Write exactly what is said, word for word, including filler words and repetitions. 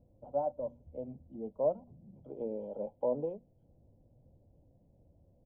datos en I D E C O R, eh, responde.